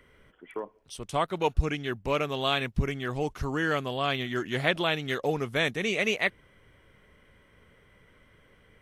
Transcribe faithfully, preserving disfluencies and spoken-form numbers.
For sure. So talk about putting your butt on the line and putting your whole career on the line. You're, you're headlining your own event. Any any